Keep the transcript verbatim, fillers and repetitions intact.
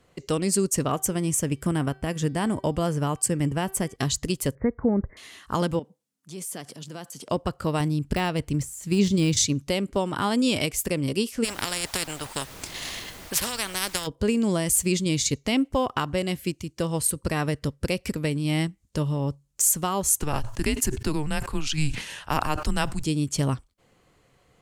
Tonizujúce valcovanie sa vykonáva tak, že danú oblasť valcujeme dvadsať až tridsať sekúnd alebo desať až dvadsať opakovaní práve tým svižnejším tempom, ale nie extrémne rýchlym, ale je to jednoducho zhora nadol plynulé svižnejšie tempo a benefity toho sú práve to prekrvenie toho svalstva, receptorov na koži a, a to nabudenie tela.